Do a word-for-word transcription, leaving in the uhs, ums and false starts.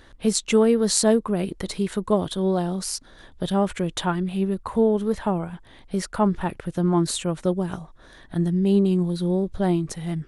His joy was so great that he forgot all else, but after a time he recalled with horror his compact with the monster of the well, and the meaning was all plain to him.